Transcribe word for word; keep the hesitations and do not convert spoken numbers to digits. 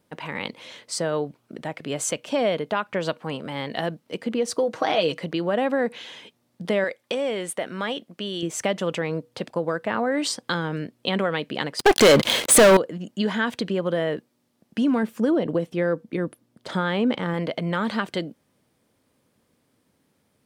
a parent. So that could be a sick kid, a doctor's appointment, a, it could be a school play, it could be whatever there is that might be scheduled during typical work hours um, and or might be unexpected. So you have to be able to be more fluid with your your time and not have to